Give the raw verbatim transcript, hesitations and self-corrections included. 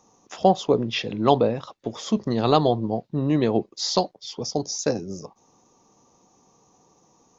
François-Michel Lambert pour soutenir l'amendement numéro cent soixante-seize.